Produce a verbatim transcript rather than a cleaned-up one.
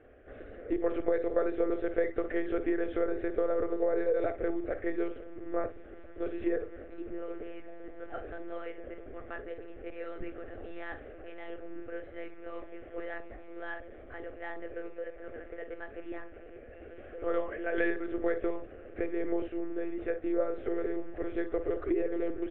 Y por supuesto, cuáles son los efectos que eso tiene sobre el sector agropecuario de las preguntas que ellos más nos hicieron. Hablando este por parte del Ministerio de Economía en algún proyecto que pueda ayudar a los grandes productores en lo que refiere al tema sería. Bueno, en la ley de presupuesto tenemos una iniciativa sobre un proyecto Procría que lo